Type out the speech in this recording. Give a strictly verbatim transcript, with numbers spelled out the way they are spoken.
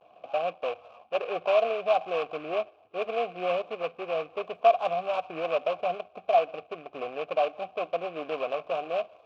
तो और एक और न्यूज है आप लोगों के लिए। एक न्यूज ये है कि बच्चे कहते हैं कि सर अब हमें आप ये बताओ कि हमें किस राइटर से बुक लेंगे। एक राइटर के ऊपर वीडियो बनाओ कि हमें